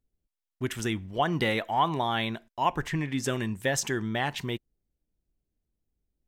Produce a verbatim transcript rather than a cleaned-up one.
which was a one-day online Opportunity Zone investor matchmaking